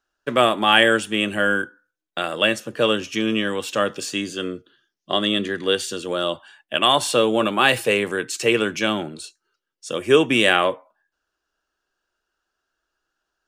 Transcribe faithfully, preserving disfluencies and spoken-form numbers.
About Myers being hurt. Uh, Lance McCullers Junior will start the season on the injured list as well. And also one of my favorites, Taylor Jones. So he'll be out.